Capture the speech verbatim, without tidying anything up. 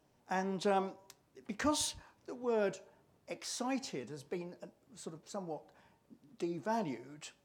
And um, because the word excited has been sort of somewhat devalued,